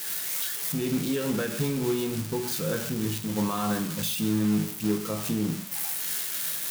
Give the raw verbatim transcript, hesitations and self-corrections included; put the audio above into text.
Neben ihren bei Penguin Books veröffentlichten Romanen erschienen Biografien.